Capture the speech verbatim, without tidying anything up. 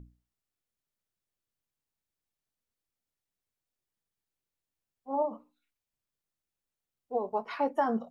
哦，我我太赞同。